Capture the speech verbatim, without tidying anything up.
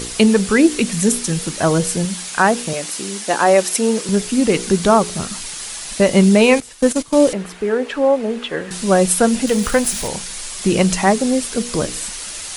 In the brief existence of Ellison, I fancy that I have seen refuted the dogma that in man's physical and spiritual nature lies some hidden principle, the antagonist of bliss.